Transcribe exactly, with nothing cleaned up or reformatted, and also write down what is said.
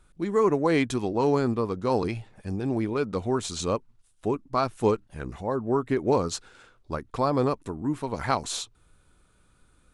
We rode away to the low end of the gully, and then we led the horses up, foot by foot, and hard work it was, like climbing up the roof of a house.